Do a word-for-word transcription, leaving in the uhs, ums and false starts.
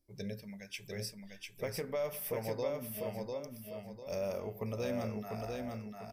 ودنيتهم ما كانتش كويسه ما كانتش فاكر بقى في رمضان في رمضان في رمضان آه وكنا دايما وكنا دايما